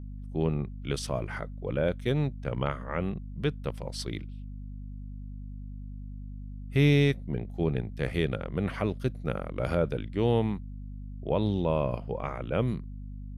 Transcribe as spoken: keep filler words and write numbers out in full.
تكون لصالحك، ولكن تمعن بالتفاصيل. هيك منكون انتهينا من حلقتنا لهذا اليوم، والله أعلم.